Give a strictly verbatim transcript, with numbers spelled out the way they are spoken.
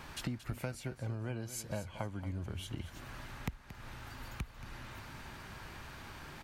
the Professor Emeritus at Harvard University.